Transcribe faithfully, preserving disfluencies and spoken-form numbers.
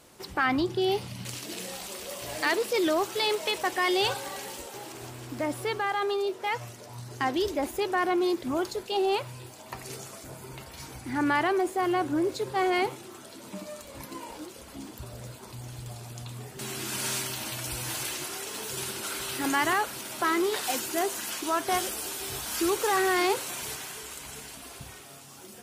पानी के। अब इसे लो फ्लेम पे पका लें दस से बारह मिनट तक। अभी दस से बारह मिनट हो चुके हैं। हमारा मसाला भुन चुका है। हमारा पानी एग्जॉस्ट वाटर सूख रहा है।